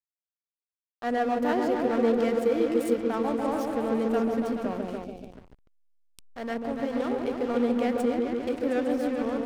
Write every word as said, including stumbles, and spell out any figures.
Un avantage est que l'on est gâté et que ses parents pensent que l'on est un petit ange. Un inconvénient est que l'on est gâté et que le reste du monde